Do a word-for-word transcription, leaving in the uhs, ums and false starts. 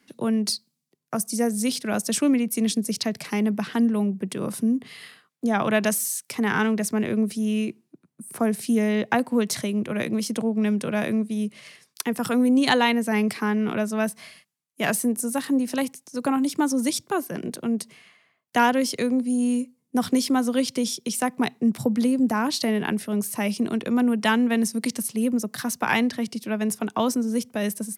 und aus dieser Sicht oder aus der schulmedizinischen Sicht halt keine Behandlung bedürfen. Ja, oder dass, keine Ahnung, dass man irgendwie voll viel Alkohol trinkt oder irgendwelche Drogen nimmt oder irgendwie einfach irgendwie nie alleine sein kann oder sowas. Ja, es sind so Sachen, die vielleicht sogar noch nicht mal so sichtbar sind und dadurch irgendwie noch nicht mal so richtig, ich sag mal, ein Problem darstellen, in Anführungszeichen. Und immer nur dann, wenn es wirklich das Leben so krass beeinträchtigt oder wenn es von außen so sichtbar ist, dass es